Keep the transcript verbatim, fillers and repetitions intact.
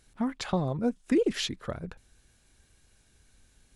"Our Tom, a thief!" she cried.